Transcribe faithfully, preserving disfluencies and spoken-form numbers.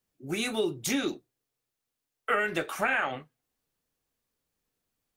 we will do earn the crown